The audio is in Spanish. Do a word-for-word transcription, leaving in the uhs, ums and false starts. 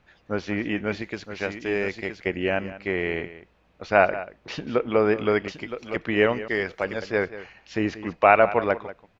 No sé si, y no sé si que escuchaste que querían que, o sea, lo, lo de, lo de que, que- que pidieron que España se, se disculpara por la